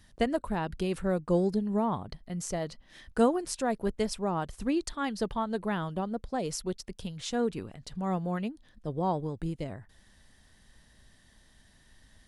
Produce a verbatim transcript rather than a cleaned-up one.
Then the crab gave her a golden rod, and said, "Go and strike with this rod three times upon the ground on the place which the king showed you, and tomorrow morning the wall will be there."